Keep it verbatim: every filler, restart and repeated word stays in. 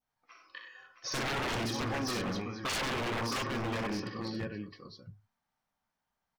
Secondo le disposizioni, proprio le nostre famiglie religiose.